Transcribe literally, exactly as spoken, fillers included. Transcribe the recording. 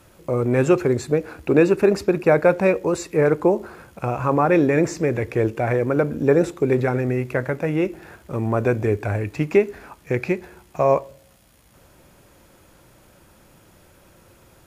नेजोफेरिंक्स में, तो नेजोफेरिंक्स फिर क्या करता है, उस एयर को आ, हमारे लेरिंक्स में धकेलता है, मतलब लेरिंक्स को ले जाने में क्या करता है, ये आ, मदद देता है। ठीक है, देखिए